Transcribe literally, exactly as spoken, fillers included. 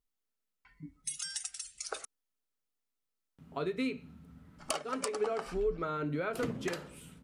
Aditi, I can't think without food, man. Do you have some chips?